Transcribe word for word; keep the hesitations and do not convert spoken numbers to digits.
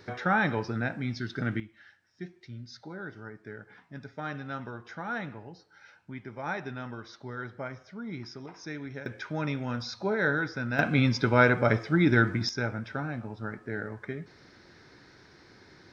triangles, and that means there's going to be fifteen squares right there. And to find the number of triangles, we divide the number of squares by three. So let's say we had twenty-one squares, and that means divided by three, there'd be seven triangles right there, okay?